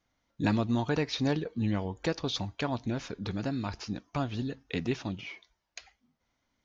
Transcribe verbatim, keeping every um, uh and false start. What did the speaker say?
L'amendement rédactionnel numéro quatre cent quarante-neuf de Madame Martine Pinville est défendu.